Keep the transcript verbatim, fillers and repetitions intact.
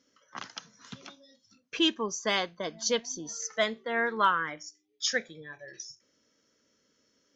People said that gypsies spent their lives tricking others.